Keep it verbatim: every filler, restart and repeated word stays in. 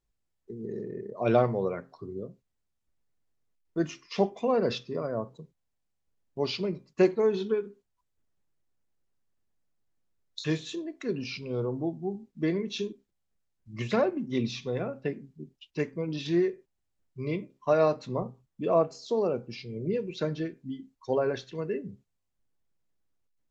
e, alarm olarak kuruyor. Ve çok kolaylaştı ya hayatım. Hoşuma gitti. Teknolojileri kesinlikle düşünüyorum. Bu, bu benim için güzel bir gelişme ya. Tek, teknolojinin hayatıma bir artısı olarak düşünüyorum. Niye bu sence bir kolaylaştırma değil mi?